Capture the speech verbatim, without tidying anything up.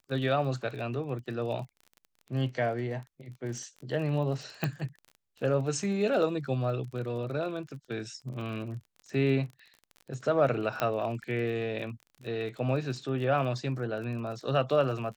lo llevábamos cargando porque luego ni cabía y pues ya ni modos. Pero pues sí, era lo único malo, pero realmente pues mm, sí, estaba relajado, aunque eh, como dices tú, llevábamos siempre las mismas, o sea, todas las